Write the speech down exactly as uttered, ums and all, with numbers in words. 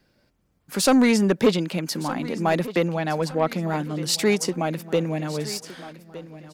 For some reason, the pigeon came to mind. It might have been when I was walking around on the streets. It might have been when I was